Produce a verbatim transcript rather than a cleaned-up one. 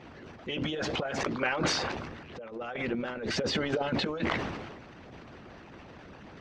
A B S plastic mounts that allow you to mount accessories onto it.